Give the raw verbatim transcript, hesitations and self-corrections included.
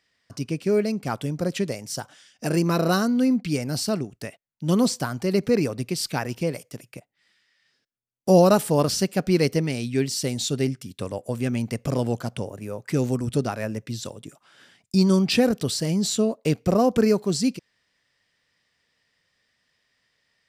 che ho elencato in precedenza rimarranno in piena salute, nonostante le periodiche scariche elettriche. Ora forse capirete meglio il senso del titolo, ovviamente provocatorio, che ho voluto dare all'episodio. In un certo senso è proprio così che